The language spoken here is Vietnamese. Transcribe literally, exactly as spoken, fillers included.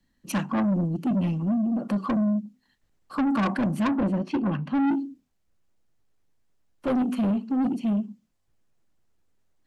Chả có một mối tình nào nhưng bọn tôi không không có cảm giác về giá trị của bản thân ấy. Tôi nghĩ thế, tôi nghĩ thế.